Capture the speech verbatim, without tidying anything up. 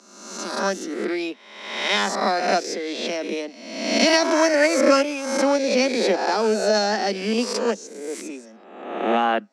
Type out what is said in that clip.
One, two, three. NASCAR Cup Series champion. Didn't have to win the race, buddy, to win the championship. That was uh, a unique twist this season. Rod.